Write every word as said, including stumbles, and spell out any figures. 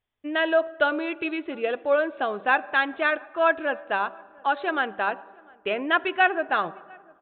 जेन्ना लोक Tamil TV serial पळोवन संवसार तांचे आड कट रचता अशें मानतात तेन्ना पिकार जातां हांव.